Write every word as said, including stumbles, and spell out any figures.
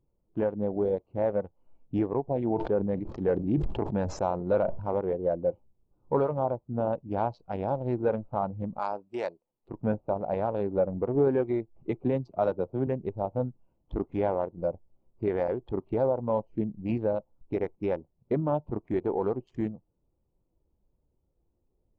lerine we käbir Ýewropa ýurtlaryna gitdiler diýip türkmenstanlylar habar berýärler. Olaryň arasynda ýaş aýal gyzlaryň sany hem az diýil. Türkmenstanly aýal gyzlaryň bir bölegi eklenç aladasy bilen esasen Türkiýe bardylar. Sebäbi Türkiýe barmak üçin wiza gerek diýil. Emma Türkiýede olar üçin